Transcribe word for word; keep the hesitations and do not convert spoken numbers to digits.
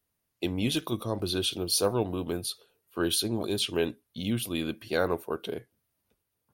In musical composition of several movements for a single instrument, usually the pianoforte.